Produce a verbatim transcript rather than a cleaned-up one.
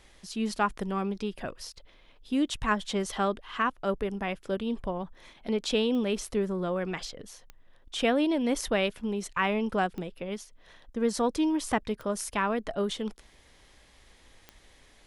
used off the Normandy coast. Huge pouches held half open by a floating pole and a chain laced through the lower meshes. Trailing in this way from these iron glove makers, the resulting receptacles scoured the ocean